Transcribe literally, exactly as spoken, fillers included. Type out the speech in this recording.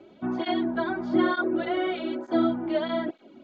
前方向会走更